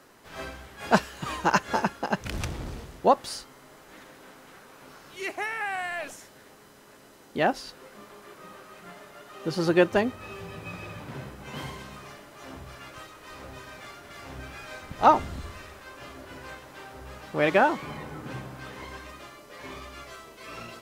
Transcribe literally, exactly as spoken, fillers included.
Whoops. Yes! Yes? This is a good thing? Oh. Way to go.